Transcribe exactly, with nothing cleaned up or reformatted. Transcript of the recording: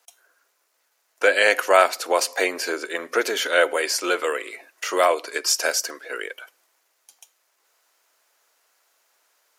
The aircraft was painted in British Airways livery throughout its testing period.